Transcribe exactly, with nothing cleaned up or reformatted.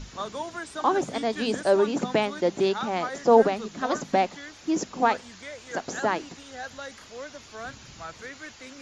All his energy is already spent in the deckhand, so when he comes back, he's quite subsided.